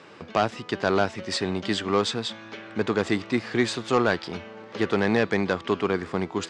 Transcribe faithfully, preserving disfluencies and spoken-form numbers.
Πάθη και τα λάθη της ελληνικής γλώσσας με τον καθηγητή Χρήστο Τσολάκη για τον εννιακόσια πενήντα οκτώ του ραδιοφωνικού